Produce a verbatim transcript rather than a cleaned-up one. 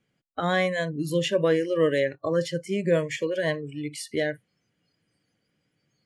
Aynen. Zoş'a bayılır oraya. Alaçatı'yı görmüş olur hem lüks bir yer.